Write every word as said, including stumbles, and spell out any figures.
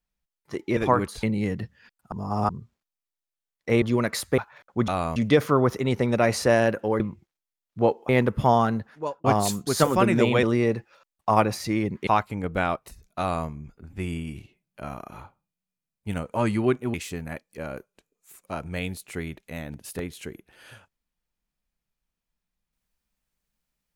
the yeah, parts Ennead. Um, Abe, do you want to expand? Would um, you differ with anything that I said, or what and upon well, what's, um, what's some funny of the, the way Iliad, Odyssey, and talking about um, the uh, you know, oh, you wouldn't at uh, uh, Main Street and State Street.